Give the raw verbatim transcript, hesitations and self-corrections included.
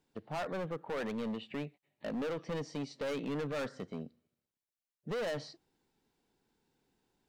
Department of Recording Industry at Middle Tennessee State University. This